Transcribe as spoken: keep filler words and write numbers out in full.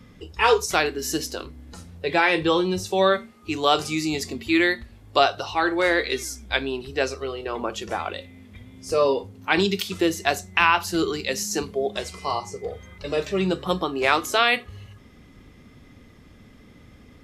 outside of the system. The guy I'm building this for, he loves using his computer, but the hardware is, I mean, he doesn't really know much about it. So I need to keep this as absolutely as simple as possible. And by putting the pump on the outside,